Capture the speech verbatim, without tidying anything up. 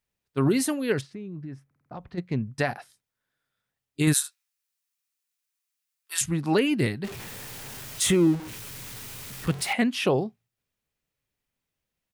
The reason we are seeing this uptick in death is, is related to potential